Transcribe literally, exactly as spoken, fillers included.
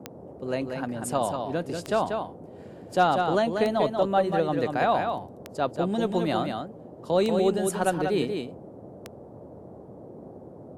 blank 하면서 이런 뜻이죠. 자, blank에는 어떤 말이 들어가면 될까요? 자, 본문을 보면 거의 모든 사람들이